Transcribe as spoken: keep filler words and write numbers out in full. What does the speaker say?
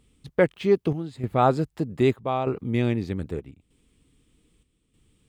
پٮ۪ٹھ چھِ تہنٛز حفاظت تہٕ دیکھ بھال میٲنۍ ذمہٕ وٲری۔